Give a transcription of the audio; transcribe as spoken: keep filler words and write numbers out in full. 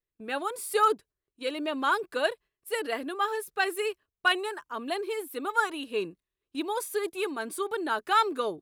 مےٚ ووٚن سیوٚد ییٚلہ مےٚ منٛگ کٔر ز رہنماہس پزِ پنٛنین عملن ہنٛز ذمہٕ وٲری ہیٚنۍ یمو سۭتۍ یہ منصوبہٕ ناکام گوٚو۔